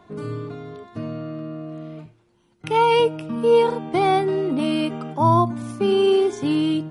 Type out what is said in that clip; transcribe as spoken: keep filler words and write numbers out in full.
Kijk, hier ben ik op visite.